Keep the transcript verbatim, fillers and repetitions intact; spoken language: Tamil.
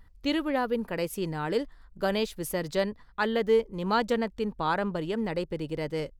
திருவிழாவின் கடைசி நாளில் கணேஷ் விசர்ஜன் அல்லது நிமாஜ்ஜனத்தின் பாரம்பரியம் நடைபெறுகிறது.